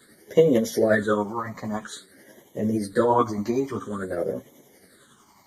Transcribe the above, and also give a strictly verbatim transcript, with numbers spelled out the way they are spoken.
pinion slides over and connects, and these dogs engage with one another.